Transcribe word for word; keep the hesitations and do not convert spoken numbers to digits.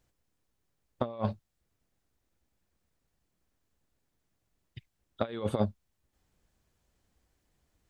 اه. ايوه فاهم.